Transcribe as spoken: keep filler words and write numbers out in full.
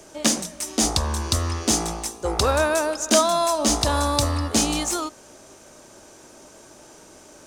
The words don't come easily.